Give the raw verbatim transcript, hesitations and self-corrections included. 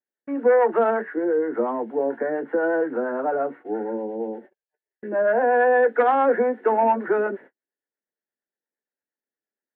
vont fâcheux, j'envoie qu'un seul verre à la fois. Mais quand je tombe, je